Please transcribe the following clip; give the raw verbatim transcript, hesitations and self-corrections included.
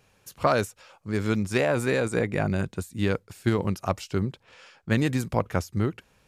Preis. Und wir würden sehr, sehr, sehr gerne, dass ihr für uns abstimmt. Wenn ihr diesen Podcast mögt,